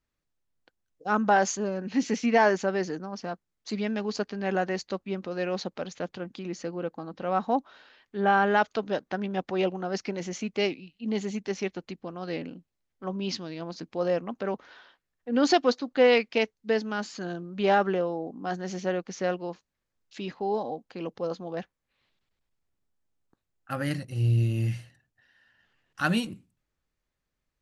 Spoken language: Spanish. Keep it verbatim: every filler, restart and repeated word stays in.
ambas eh, necesidades a veces, ¿no? O sea, si bien me gusta tener la desktop bien poderosa para estar tranquila y segura cuando trabajo, la laptop me- también me apoya alguna vez que necesite y, y necesite cierto tipo, ¿no? Del lo mismo, digamos, del poder, ¿no? Pero no sé, pues tú qué, qué ves más eh, viable o más necesario que sea algo fijo o que lo puedas mover. A ver, eh, a mí